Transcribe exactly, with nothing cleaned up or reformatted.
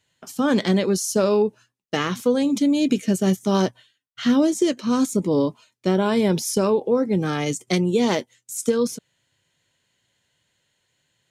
fun. And it was so baffling to me because I thought, how is it possible that I am so organized and yet still so